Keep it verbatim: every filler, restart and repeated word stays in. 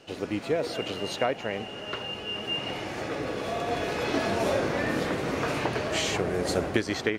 This is the B T S, which is the SkyTrain. Sure, it's a busy station.